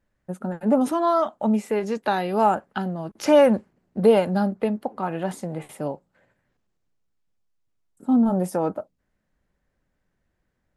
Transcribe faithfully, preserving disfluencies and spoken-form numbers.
ですかね。でもそのお店自体は、あの、チェーンで何店舗かあるらしいんですよ。そうなんですよ。だ